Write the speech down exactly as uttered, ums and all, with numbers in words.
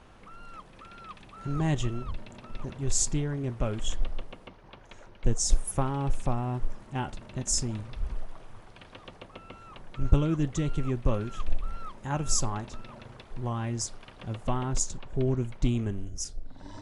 Imagine that you're steering a boat that's far, far out at sea. And below the deck of your boat, out of sight, lies a vast horde of demons.